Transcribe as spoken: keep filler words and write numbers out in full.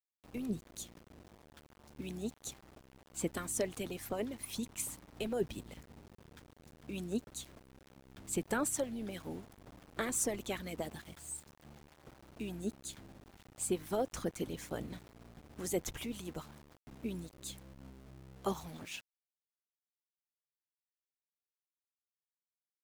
unique. Unique, c'est un seul téléphone fixe et mobile. Unique, c'est un seul numéro, un seul carnet d'adresses. Unique, c'est votre téléphone. Vous êtes plus libre. Unique. Orange.